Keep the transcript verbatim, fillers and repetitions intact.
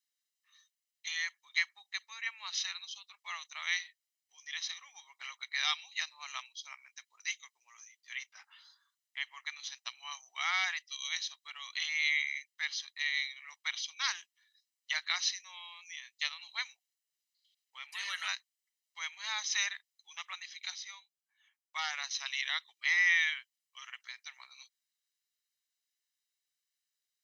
¿Qué, qué, po- qué podríamos hacer nosotros para otra vez unir ese grupo? Porque lo que quedamos ya nos hablamos solamente por Discord, como lo dijiste ahorita, eh, porque nos sentamos a jugar y todo eso, pero eh, perso- en lo personal ya casi no, ni- ya no nos vemos. Sí, Podemos, bueno, pla- podemos hacer una planificación para salir a comer o de repente, hermano,